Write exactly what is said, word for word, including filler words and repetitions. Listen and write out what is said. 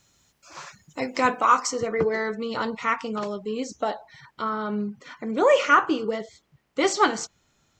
I've got boxes everywhere of me unpacking all of these, but um, I'm really happy with this one.